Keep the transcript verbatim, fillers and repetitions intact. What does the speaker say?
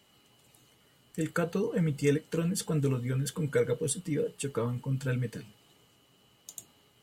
El cátodo emitía electrones cuando los iones con carga positiva chocaban contra el metal.